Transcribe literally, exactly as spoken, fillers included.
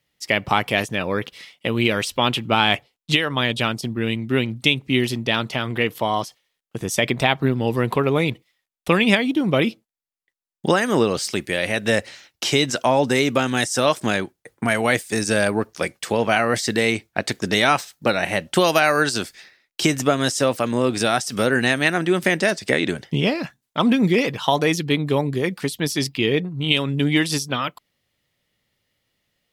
Sky Podcast Network. And we are sponsored by Jeremiah Johnson Brewing, brewing Dink beers in downtown Great Falls with a second tap room over in Coeur d'Alene. Thorny, how are you doing, buddy? Well, I'm a little sleepy. I had the kids all day by myself. My my wife is uh, worked like twelve hours today. I took the day off, but I had twelve hours of kids by myself. I'm a little exhausted, but other than that, man, I'm doing fantastic. How you doing? Yeah, I'm doing good. Holidays have been going good. Christmas is good. You know, New Year's is not.